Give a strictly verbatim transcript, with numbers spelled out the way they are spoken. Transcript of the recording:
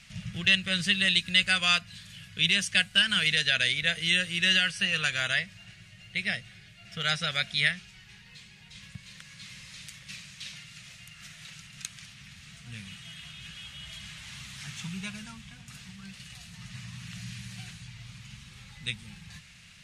Wooden pencil ले लिखने का बाद इरेज करता है ना, इरेजर है, इरेजर से ये लगा रहा है, ठीक है। थोड़ा सा बाकी है, देखिए